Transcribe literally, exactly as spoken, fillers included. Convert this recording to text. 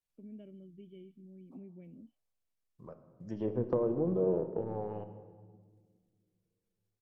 recomendar unos D Js muy, muy buenos. Va- ¿D Js de todo el mundo o...?